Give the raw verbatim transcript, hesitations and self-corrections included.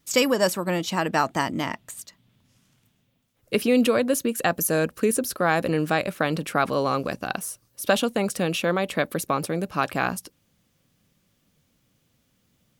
Stay with us. We're going to chat about that next. If you enjoyed this week's episode, please subscribe and invite a friend to travel along with us. Special thanks to Insure My Trip for sponsoring the podcast.